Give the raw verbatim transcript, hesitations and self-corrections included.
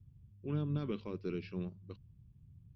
اونم نه به خاطر شما.